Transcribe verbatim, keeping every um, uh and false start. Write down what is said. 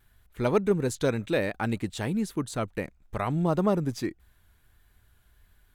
Flower drum ரெஸ்டாரன்ட்ல அன்னிக்கு Chinese food சாப்பிட்டேன், பிரம்மாதமா இருந்துச்சு.